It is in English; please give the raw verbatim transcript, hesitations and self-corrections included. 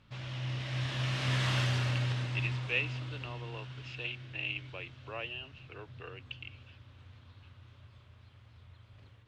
It is based on the novel of the same name by Brian Thorpe Keith.